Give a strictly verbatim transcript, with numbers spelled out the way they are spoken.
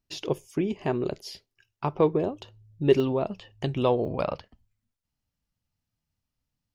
List of three hamlets: Upper Weald, Middle Weald and Lower Weald.